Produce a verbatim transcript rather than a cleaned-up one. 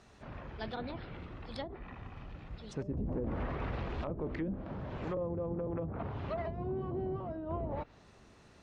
La dernière déjà. Ça c'était peut-être. Ah, quoique. Oula, oula, oula, oula.